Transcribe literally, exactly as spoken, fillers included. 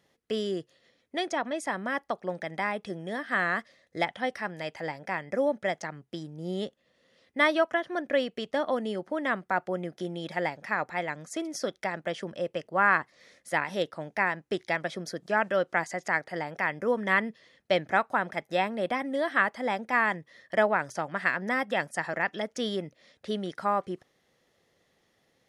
ปีเนื่องจากไม่สามารถตกลงกันได้ถึงเนื้อหาและถ้อยคำในแถลงการร่วมประจำปีนี้นายกรัฐมนตรีปีเตอร์โอนิลผู้นำปาปัวนิวกินีแถลงข่าวภายหลังสิ้นสุดการประชุมเอเปกว่าสาเหตุของการปิดการประชุมสุดยอดโดยปราศจากแถลงการร่วมนั้นเป็นเพราะความขัดแย้งในด้านเนื้อหาแถลงการระหว่างสองมหาอำนาจอย่างสหรัฐและจีนที่มีข้อพิพาท